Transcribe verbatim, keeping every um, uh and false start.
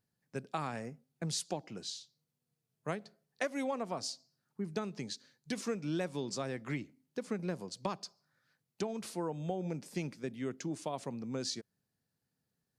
that I am spotless. Right? Every one of us, we've done things. Different levels, I agree. Different levels. But don't for a moment think that you're too far from the mercy.